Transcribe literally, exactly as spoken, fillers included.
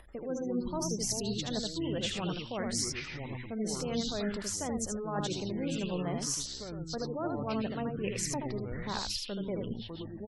It was an impulsive speech and a foolish one, of course, from the standpoint of sense and logic and reasonably, but it was one that might be expected, perhaps, from Billy.